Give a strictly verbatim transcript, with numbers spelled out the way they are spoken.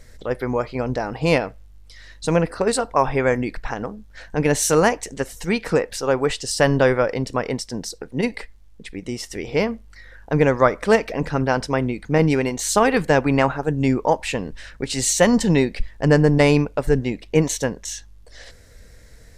that I've been working on down here. So I'm going to close up our Hero Nuke panel. I'm going to select the three clips that I wish to send over into my instance of Nuke, which would be these three here. I'm going to right click and come down to my Nuke menu, and inside of there we now have a new option, which is Send to Nuke and then the name of the Nuke instance.